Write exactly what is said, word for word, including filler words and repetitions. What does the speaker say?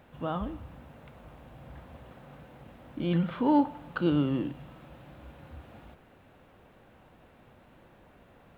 Il faut que